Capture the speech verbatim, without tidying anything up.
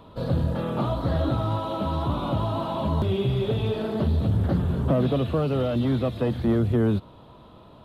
Uh, we've got a further uh, news update for you. Here's